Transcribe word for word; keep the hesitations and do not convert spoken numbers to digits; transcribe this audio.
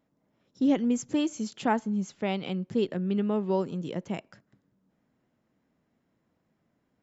he had misplaced his trust in his friend and played a minimal role in the attack